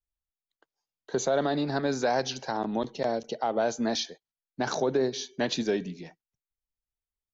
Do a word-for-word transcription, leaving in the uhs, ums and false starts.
پسر من این همه زجر تحمل کرد که عوض نشه، نه خودش نه چیزای دیگه.